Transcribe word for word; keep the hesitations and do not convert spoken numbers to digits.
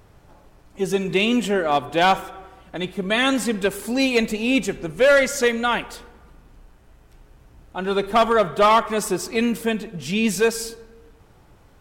is in danger of death, and he commands him to flee into Egypt the very same night. Under the cover of darkness, this infant Jesus